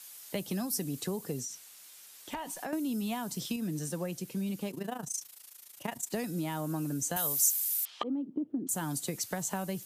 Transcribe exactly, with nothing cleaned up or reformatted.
They can also be talkers. Cats only meow to humans as a way to communicate with us. Cats don't meow among themselves. They make different sounds to express how they